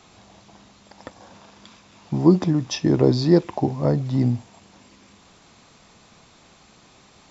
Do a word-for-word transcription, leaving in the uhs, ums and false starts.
выключи розетку один